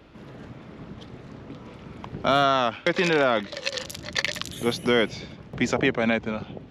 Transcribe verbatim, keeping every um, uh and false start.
Ah, dirt in the dog. Just dirt. Piece of paper in it, you know.